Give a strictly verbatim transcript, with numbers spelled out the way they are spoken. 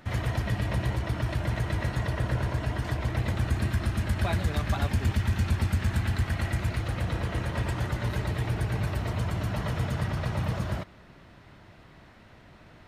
Depan ni nampak lampu.